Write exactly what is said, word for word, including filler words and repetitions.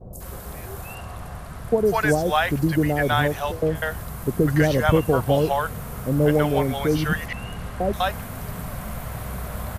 What it's, what it's like, like to be, to be denied, denied health care because, because you have, you have a purple heart, heart and no, and one, no one will insure you. Like,